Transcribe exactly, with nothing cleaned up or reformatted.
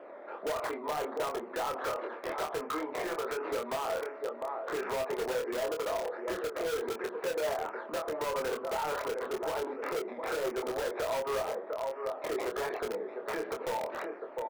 Watching my zombie dancer, stuffing green shivers into your mind. She's rotting away at the end of it all, disappearing into thin air. Nothing more than an embarrassment to the whiny kid you trade on the way to Alderaan. She's the destiny, she's the force.